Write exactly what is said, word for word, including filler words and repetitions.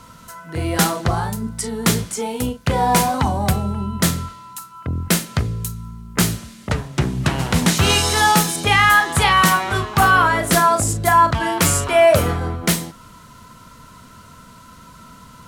They all want to take her home. She goes downtown, the boys all stop and stare.